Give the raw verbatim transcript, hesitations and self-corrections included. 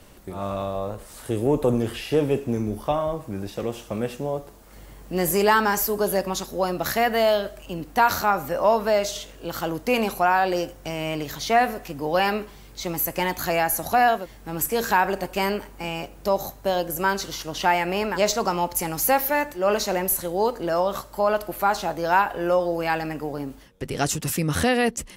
השכירות עוד נחשבת נמוכה, וזה שלוש אלף וחמש מאות. נזילה מהסוג הזה, כמו שאנחנו רואים בחדר, עם תחב ועובש, לחלוטין יכולה להיחשב כגורם שמסכן את חיי הסוחר, והמזכיר חייב לתקן אה, תוך פרק זמן של שלושה ימים. יש לו גם אופציה נוספת, לא לשלם שכירות לאורך כל התקופה שהדירה לא ראויה למגורים. בדירת שותפים אחרת,